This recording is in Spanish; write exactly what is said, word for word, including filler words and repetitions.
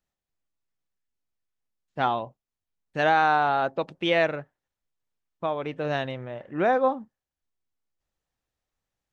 Chao. Será top tier favoritos de anime. Luego,